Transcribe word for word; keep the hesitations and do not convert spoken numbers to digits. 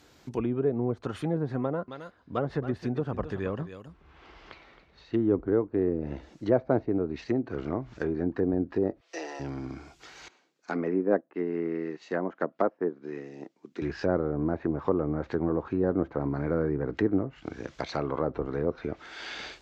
Tiempo libre, nuestros fines de semana van a ser distintos a partir de ahora. Sí, yo creo que ya están siendo distintos, ¿no? Evidentemente, eh, a medida que seamos capaces de utilizar más y mejor las nuevas tecnologías, nuestra manera de divertirnos, de pasar los ratos de ocio,